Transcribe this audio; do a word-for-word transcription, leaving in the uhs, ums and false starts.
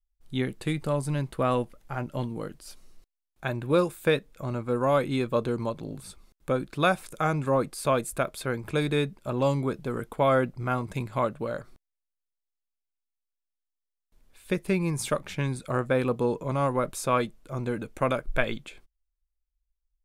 year two thousand twelve and onwards, and will fit on a variety of other models. Both left and right side steps are included, along with the required mounting hardware. Fitting instructions are available on our website under the product page.